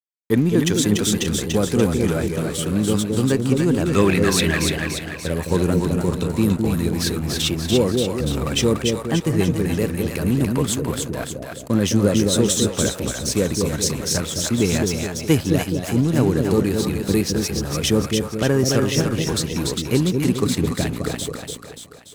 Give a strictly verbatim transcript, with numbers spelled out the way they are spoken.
En mil ochocientos ochenta y cuatro emigró a Estados Unidos, donde adquirió la doble nacionalidad. Trabajó durante un corto tiempo en Edison Machine Works, en Nueva York, antes de emprender el camino por su cuenta. Con la ayuda de socios para financiar y comercializar sus ideas, Tesla fundó laboratorios y empresas en Nueva York para desarrollar dispositivos eléctricos y mecánicos.